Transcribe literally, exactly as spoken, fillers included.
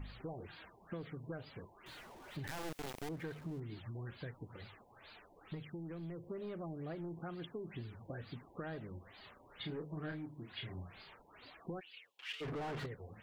life, social justice, and how we will engage our communities more effectively. Make sure you don't miss any of our enlightening conversations by subscribing to it on our YouTube channel. Join me at the Roundtable